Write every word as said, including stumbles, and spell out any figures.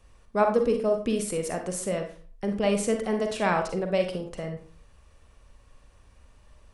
Rub the pickled pieces at the sieve and place it and the trout in a baking tin.